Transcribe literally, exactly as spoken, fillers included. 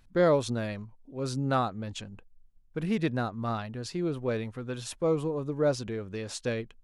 Beryl's name was not mentioned, but he did not mind, as he was waiting for the disposal of the residue of the estate.